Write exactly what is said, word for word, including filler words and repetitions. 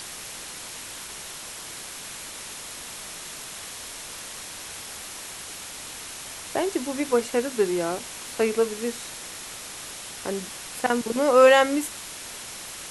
Bence bu bir başarıdır ya. Sayılabilir. Hani sen bunu öğrenmişsin.